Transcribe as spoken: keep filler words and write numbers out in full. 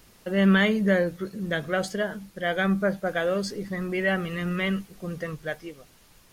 Sabem ai del, del claustre, pregant pels pecadors i fent vida eminentment contemplativa.